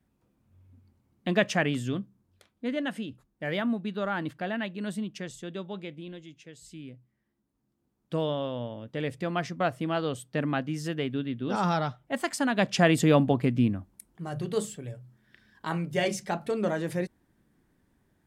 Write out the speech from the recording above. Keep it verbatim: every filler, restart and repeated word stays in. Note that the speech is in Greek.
εν κατσαρίζουν, γιατί είναι να φύγει. Δηλαδή αν μου πει τώρα, αν ευκάλει ανακοίνωση η Chelsea, ότι ο Ποκετίνο και η Chelsea το τελευταίο μάτσο πρωταθλήματος τερματίζεται η τούτη τους, δεν θα ξανακατσαρίσω για τον Ποκετίνο. Μα τούτος σου λέω. Αν πιάσεις κάποιον τώρα και φέρεις